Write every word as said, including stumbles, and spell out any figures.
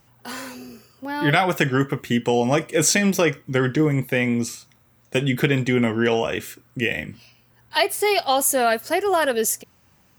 Um, well, you're not with a group of people, and like it seems like they're doing things that you couldn't do in a real life game. I'd say also I've played a lot of escape